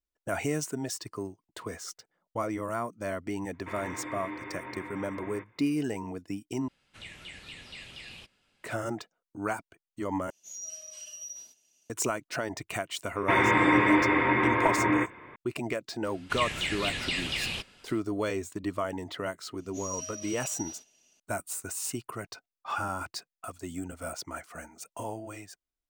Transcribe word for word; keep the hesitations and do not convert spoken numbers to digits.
Now here's the mystical twist. While you're out there being a divine spark detective, remember we're dealing with the in... Can't wrap your mind. It's like trying to catch the horizon in the net. Impossible. We can get to know God through attributes, through the ways the divine interacts with the world, but the essence, that's the secret heart of the universe, my friends. Always